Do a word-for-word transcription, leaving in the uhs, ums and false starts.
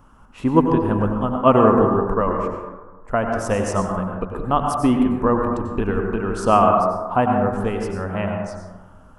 She looked at him with unutterable reproach, tried to say something, but could not speak and broke into bitter, bitter sobs, hiding her face in her hands.